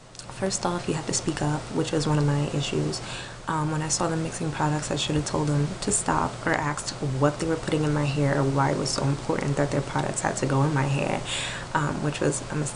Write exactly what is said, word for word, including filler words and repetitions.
First off, you have to speak up, which was one of my issues. Um, when I saw them mixing products, I should have told them to stop or asked what they were putting in my hair or why it was so important that their products had to go in my hair, um, which was a mistake.